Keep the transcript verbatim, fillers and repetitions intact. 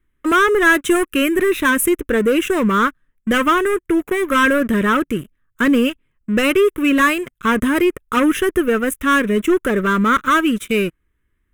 તમામ રાજ્યો કેન્દ્ર શાસિત પ્રદેશોમાં દવાનો ટૂંકો ગાળો ધરાવતી અને બેડિક્વિલાઇન આધારિત ઔષધ વ્યવસ્થા રજૂ કરવામાં આવી છે.